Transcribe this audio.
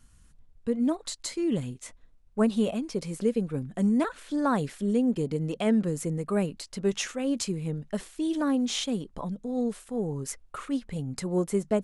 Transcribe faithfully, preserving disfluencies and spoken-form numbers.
But not too late. When he entered his living room, enough life lingered in the embers in the grate to betray to him a feline shape on all fours, creeping towards his bed.